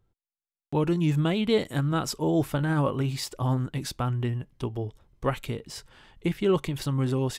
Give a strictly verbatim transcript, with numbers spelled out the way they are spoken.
Well done, you've made it, and that's all for now, at least on expanding double brackets. If you're looking for some resources